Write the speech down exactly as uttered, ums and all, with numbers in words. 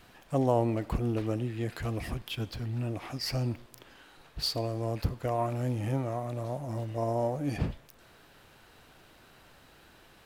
اللهم كن لوليك الحجة بن الحسن صلواتك عليه وعلى آبائه